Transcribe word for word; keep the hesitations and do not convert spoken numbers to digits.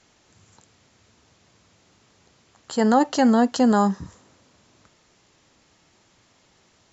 кино кино кино